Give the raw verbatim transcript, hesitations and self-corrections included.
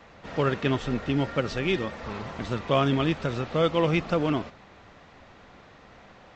por el que nos sentimos perseguidos. El sector animalista, el sector ecologista, bueno,